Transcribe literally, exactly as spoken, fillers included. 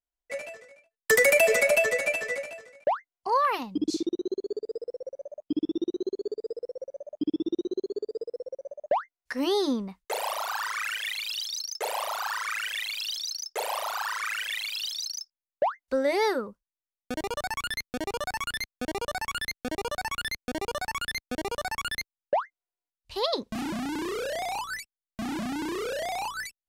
Orange. Green. Blue. Pink.